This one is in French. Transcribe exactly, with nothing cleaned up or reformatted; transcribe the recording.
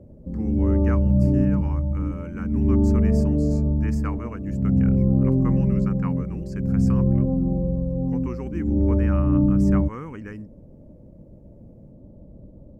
pour euh, garantir euh, la non-obsolescence des serveurs et du stockage. Alors comment nous intervenons? C'est très simple. Quand aujourd'hui vous prenez un, un serveur, il a une